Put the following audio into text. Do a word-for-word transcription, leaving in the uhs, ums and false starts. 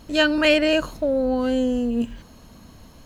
ยังไม่ได้คุย